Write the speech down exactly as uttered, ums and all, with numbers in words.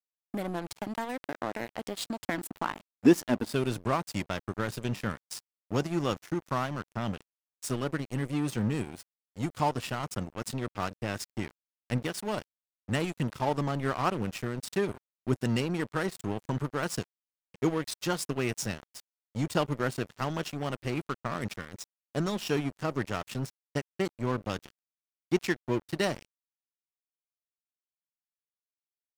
Minimum ten dollars per order. Additional terms apply. This episode is brought to you by Progressive Insurance. Whether you love true crime or comedy, celebrity interviews or news, you call the shots on what's in your podcast queue. And guess what? Now you can call them on your auto insurance too, with the Name Your Price tool from Progressive. It works just the way it sounds. You tell Progressive how much you want to pay for car insurance, and they'll show you coverage options that fit your budget. Get your quote today.